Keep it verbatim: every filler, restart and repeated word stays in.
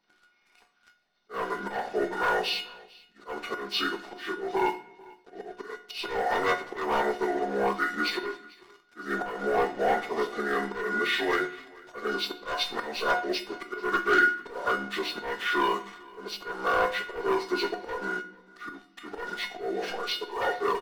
and then I'll hold the mouse. You have a tendency to push it over a little bit. So I'm going to have to play around with it a little more, get used to it. Give you my more long-term opinion, but initially, I think it's the best mouse Apple's put together to date. I'm just not sure that it's going to match other physical button, two, two button scroll on mice that are out there.